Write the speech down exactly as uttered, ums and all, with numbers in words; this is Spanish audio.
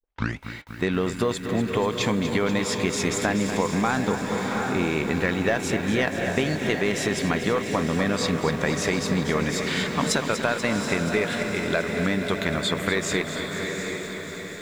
De los dos punto ocho millones que se están informando, eh, en realidad sería veinte veces mayor, cuando menos cincuenta y seis millones. Vamos a tratar de entender el argumento que nos ofrece